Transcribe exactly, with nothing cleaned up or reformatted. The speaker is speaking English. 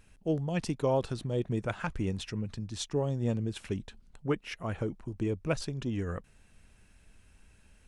Almighty God has made me the happy instrument in destroying the enemy's fleet, which I hope will be a blessing to Europe.